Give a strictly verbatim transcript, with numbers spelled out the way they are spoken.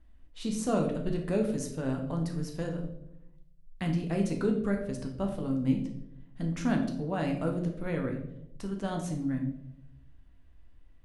She sewed a bit of gopher's fur onto his feather, and he ate a good breakfast of buffalo meat and tramped away over the prairie to the dancing room.